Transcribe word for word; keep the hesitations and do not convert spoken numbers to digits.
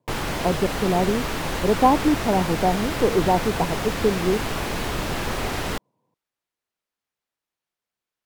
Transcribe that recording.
اور جب کھلاڑی رکعت میں کھڑا ہوتا ہے تو اضافی تحفظ کے لیے